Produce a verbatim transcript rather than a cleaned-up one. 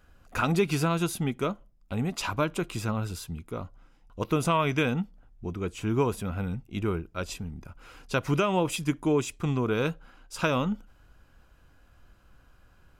강제 기상하셨습니까? 아니면 자발적 기상을 하셨습니까? 어떤 상황이든 모두가 즐거웠으면 하는 일요일 아침입니다. 자, 부담 없이 듣고 싶은 노래 사연